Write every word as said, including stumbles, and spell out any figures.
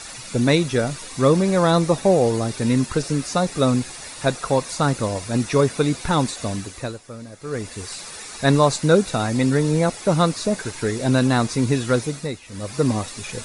The Major, roaming around the hall like an imprisoned cyclone, had caught sight of and joyfully pounced on the telephone apparatus, and lost no time in ringing up the Hunt secretary and announcing his resignation of the mastership.